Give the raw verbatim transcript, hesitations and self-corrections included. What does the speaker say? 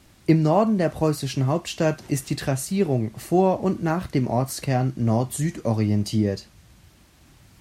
Im Norden der preußischen Hauptstadt ist die Trassierung vor und nach dem Ortskern Nord-Süd orientiert.